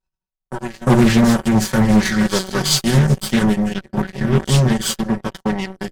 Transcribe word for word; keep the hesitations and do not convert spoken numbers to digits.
Originaire d'une famille juive alsacienne qui a émigré au lieu, il naît sous le patronyme